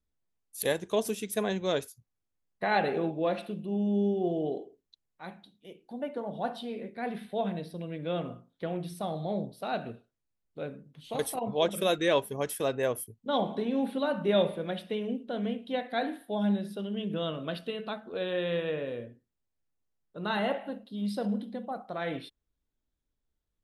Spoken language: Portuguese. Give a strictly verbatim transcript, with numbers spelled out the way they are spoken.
Certo? E qual sushi que você mais gosta? Cara, eu gosto do. aqui- eh, Como é que é o nome? Hot California, se eu não me engano, que é um de salmão, sabe? É só Hot, salmão. Hot Philadelphia, Hot Philadelphia. Não, tem o Filadélfia, mas tem um também que é a Califórnia, se eu não me engano. Mas tem, tá, é, na época que isso é muito tempo atrás.